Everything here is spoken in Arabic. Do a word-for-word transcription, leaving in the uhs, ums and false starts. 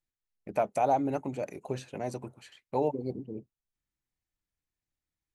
طب تعالى يا عم ناكل مش ع- كشري، انا عايز اكل كشري. هو